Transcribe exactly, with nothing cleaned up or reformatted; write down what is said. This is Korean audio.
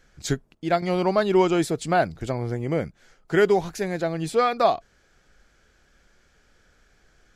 즉 일 학년으로만 이루어져 있었지만 교장 선생님은 그래도 학생회장은 있어야 한다.